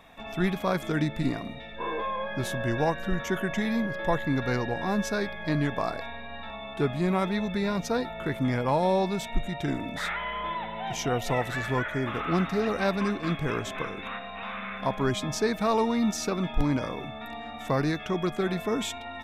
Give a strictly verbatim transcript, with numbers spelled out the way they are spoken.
three to five thirty p m This will be walk-through trick-or-treating with parking available on-site and nearby. W N R V will be on-site, cranking out all the spooky tunes. The Sheriff's Office is located at one Taylor Avenue in Harrisburg. Operation Save Halloween seven point oh, Friday, October thirty-first,